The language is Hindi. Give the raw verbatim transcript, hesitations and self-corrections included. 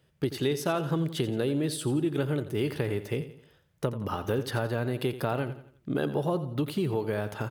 पिछले साल हम चेन्नई में सूर्य ग्रहण देख रहे थे, तब बादल छा जाने के कारण मैं बहुत दुखी हो गया था।